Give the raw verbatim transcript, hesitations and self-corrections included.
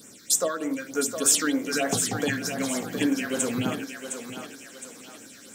starting the, the, the string is actually bent going into the original note.